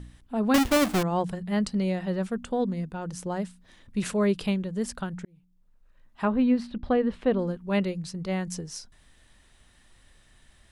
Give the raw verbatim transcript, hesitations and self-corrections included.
I went over all that Antonia had ever told me about his life before he came to this country. How he used to play the fiddle at weddings and dances.